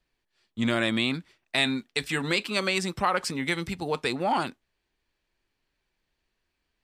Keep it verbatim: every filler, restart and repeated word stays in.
You know what I mean? And if you're making amazing products and you're giving people what they want,